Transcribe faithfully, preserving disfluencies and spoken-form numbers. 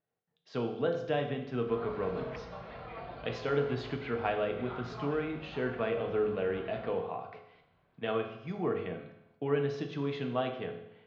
So let's dive into the book of Romans. I started the scripture highlight with a story shared by Elder Larry Echo Hawk. Now, if you were him, or in a situation like him,